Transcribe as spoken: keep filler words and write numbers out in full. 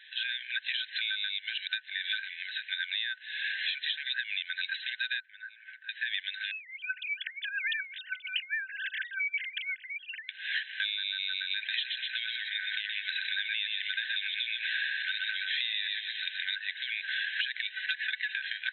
نتيجة المجهودات اللي المؤسسات الأمنية في انتشار الأمني منها الاستعدادات منها الأسامي منها الانتشار